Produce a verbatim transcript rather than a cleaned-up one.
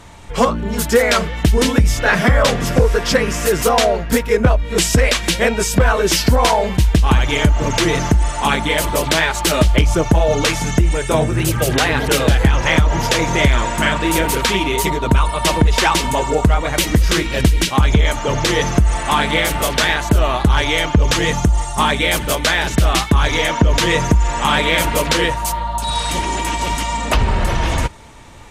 Hunting you down, release the hounds, for the chase is on. Picking up your scent, and the smell is strong. I am the wit, I am the master. Ace of all aces, demon dog with evil laughter. The hellhound who stays down, crown the undefeated. King of the mountain, I'm up and shouting, my war cry will have you retreating. I am the wit, I am the master. I am the wit, I am the master. I am the wit, I am the wit.